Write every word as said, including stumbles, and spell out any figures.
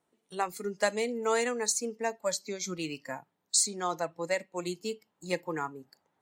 L'enfrontament no era una simple qüestió jurídica, sinó de poder polític i econòmic.